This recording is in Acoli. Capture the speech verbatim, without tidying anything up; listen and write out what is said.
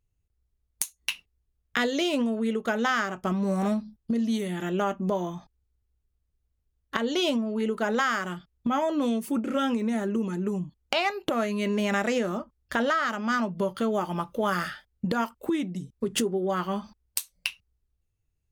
Aling wilu kalara pa munu me lyera lot bor. Aling wilu kalara ma onung pud rangine alum alum. Ento inge nino aryo kalara man oboke woko makwar dok kwidi ocubo woko.